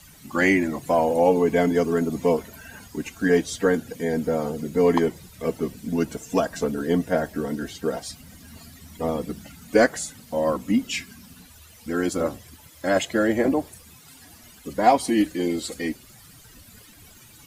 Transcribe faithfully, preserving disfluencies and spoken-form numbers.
grain, and it'll follow all the way down the other end of the boat, which creates strength and uh, the ability of, of the wood to flex under impact or under stress. Uh, the decks are beech. There is a ash carry handle. The bow seat is a